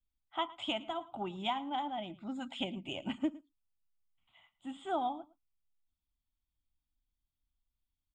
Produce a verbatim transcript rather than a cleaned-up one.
它甜到鬼一样的，那里不是甜点，只是哦，